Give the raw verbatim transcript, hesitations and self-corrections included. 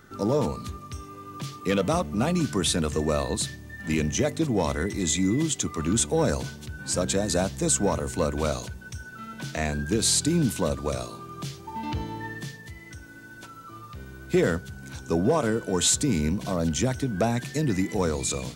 alone. In about ninety percent of the wells, the injected water is used to produce oil, such as at this water flood well and this steam flood well. Here, the water or steam are injected back into the oil zone.